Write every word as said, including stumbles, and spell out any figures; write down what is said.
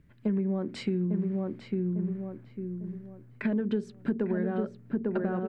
And we want to, and we want to, and we want to, and we want to kind of just put the word out, put the word about